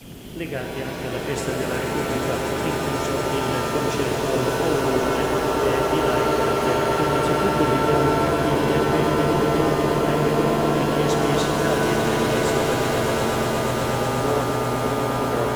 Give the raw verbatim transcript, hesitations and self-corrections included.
legati anche alla festa della Repubblica, incluso il concerto di Laica. Innanzitutto vi diamo il benvenuto ai miei spesi.